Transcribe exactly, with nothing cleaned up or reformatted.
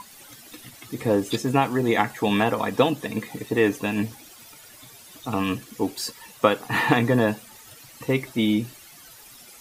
because this is not really actual metal, I don't think. If it is, then, um, oops. But I'm gonna take the